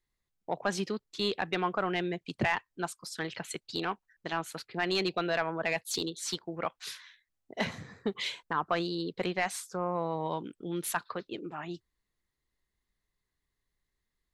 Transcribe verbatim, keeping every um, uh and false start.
o quasi tutti, abbiamo ancora un emme pi tre nascosto nel cassettino della nostra scrivania di quando eravamo ragazzini, sicuro. No, poi per il resto un sacco di... vai,